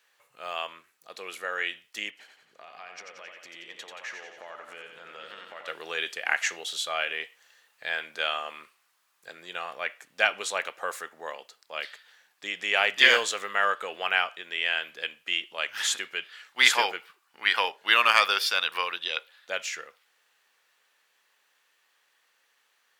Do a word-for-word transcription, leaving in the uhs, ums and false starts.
Um, I thought it was very deep. Uh, I enjoyed like the intellectual part of it and the mm-hmm. part that related to actual society, and um, and you know, like that was like a perfect world. Like the the ideals yeah. of America won out in the end and beat like the stupid. we the hope. Stupid... We hope. We don't know how the Senate voted yet. That's true.